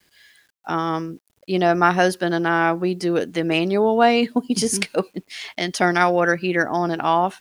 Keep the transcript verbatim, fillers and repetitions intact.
Um, you know, my husband and I, we do it the manual way. We just Mhm. go and turn our water heater on and off.